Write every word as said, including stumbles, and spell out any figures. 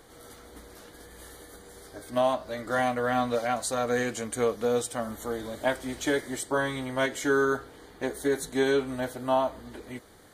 If not, then grind around the outside edge until it does turn freely. After you check your spring and you make sure it fits good, and if it not,